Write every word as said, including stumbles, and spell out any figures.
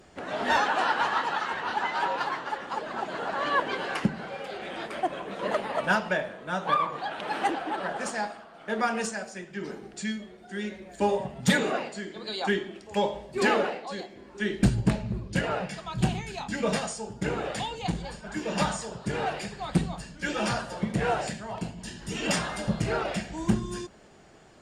Not bad, not bad. Okay. All right, this half, everybody in this half say do it. Two, three, four, do it. Two, three, four, do it. Two, three, four, do it. Come on, I can't hear y'all. Do the hustle. Do it. Oh, yeah. Do the hustle. Do it. Keep going, keep going. Do the hustle. You got it strong. Do the hustle. Do it.